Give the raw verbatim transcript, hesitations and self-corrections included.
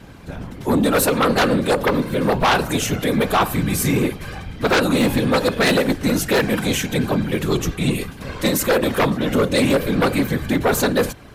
उन दिनों सलमान खान उनकी अपकमिंग फिल्म भारत की शूटिंग में काफी बिजी है। बता दूं ये फिल्म के पहले भी तीन स्केड्यूल की शूटिंग कंप्लीट हो चुकी है। तीन स्केड्यूल कंप्लीट होते ही ये फिल्म की फिफ्टी परसेंट